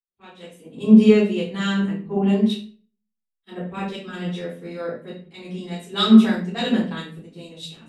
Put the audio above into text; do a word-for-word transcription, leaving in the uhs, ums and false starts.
projects in India, Vietnam, and Poland, and a project manager for your for Energinet's long-term development plan for the Danish gas